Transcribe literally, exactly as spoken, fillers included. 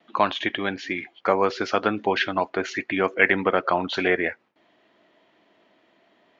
constituency covers the southern portion of the City of Edinburgh council area.